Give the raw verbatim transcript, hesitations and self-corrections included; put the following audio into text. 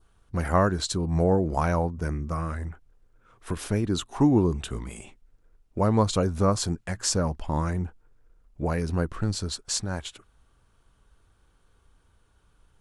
My heart is still more wild than thine, for fate is cruel unto me. Why must I thus in exile pine? Why is my princess snatched